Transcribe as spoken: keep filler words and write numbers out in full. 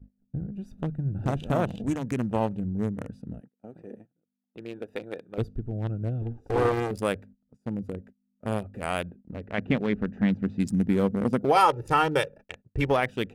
They were just fucking hush hush. We don't get involved in rumors. I'm like, okay. You mean the thing that most people want to know? Or it was like, someone's like, oh God, like I can't wait for transfer season to be over. I was like, wow, the time that people actually